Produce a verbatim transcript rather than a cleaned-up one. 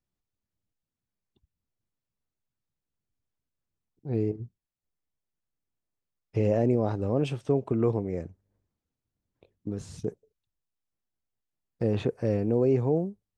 هي هي اني واحدة، وانا شفتهم كلهم يعني. بس نو واي هوم